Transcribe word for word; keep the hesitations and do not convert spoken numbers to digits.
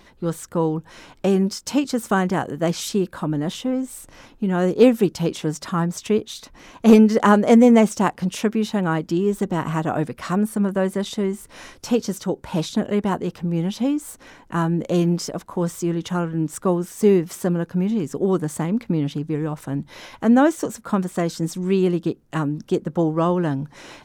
your school, and teachers find out that they share common issues. You know, every teacher is time stretched, and um, and then they start contributing ideas about how to overcome some of those issues. Teachers talk passionately about their communities, um, and of course the early childhood and schools serve similar communities or the same community very often, and those sorts of conversations really get um, get the ball rolling.